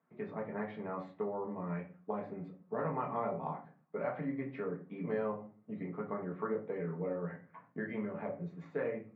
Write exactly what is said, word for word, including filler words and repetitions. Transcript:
because I can actually now store my license right on my iLock. But after you get your email, you can click on your free update or whatever your email happens to say,